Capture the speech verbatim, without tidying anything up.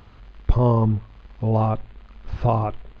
palm, lot, thought,